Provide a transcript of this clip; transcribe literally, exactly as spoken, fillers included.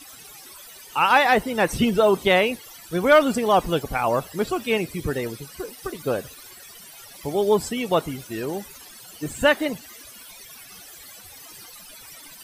I, I think that seems okay. I mean, we are losing a lot of political power. We're still gaining two per day, which is pre pretty good. But we'll, we'll see what these do. The second...